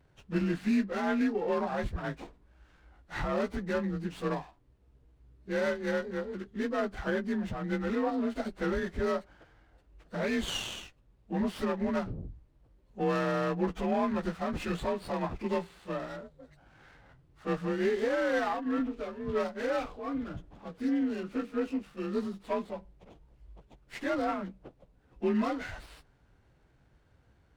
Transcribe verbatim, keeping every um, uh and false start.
باللي فيه بأهلي وأروح أعيش معاكي. الحلويات الجامدة دي بصراحة يا يا يا ليه بقى الحاجات دي مش عندنا؟ ليه الواحد يفتح التلاجة كده عيش ونص ليمونة وبرتقال ما تفهمش صلصة محطوطة في في في ايه ايه يا عم انتوا بتعملوا ده؟ ايه يا اخوانا؟ حاطين الفلفل اسود في زيت الصلصة؟ مش كده يعني. والملح